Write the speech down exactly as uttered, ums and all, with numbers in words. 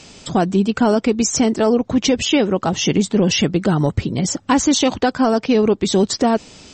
სხვა დიდი ქალაქების ცენტრალურ ქუჩებში ევროკავშირის დროშები გამოფინეს. ასე შეხვდა ქალაქი ევროპის ოცდაათი